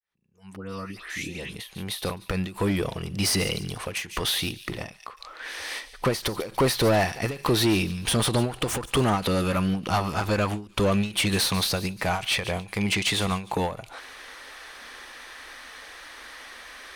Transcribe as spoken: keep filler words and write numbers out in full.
non volevo riuscire, mi, mi sto rompendo i coglioni, disegno, faccio il possibile, ecco. Questo, questo è, ed è così. Sono stato molto fortunato ad aver, amu- aver avuto amici che sono stati in carcere, anche amici che ci sono ancora.